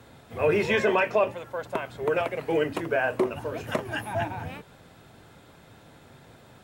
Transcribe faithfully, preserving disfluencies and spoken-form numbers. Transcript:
Oh, he's using my club for the first time, so we're not going to boo him too bad in the first round.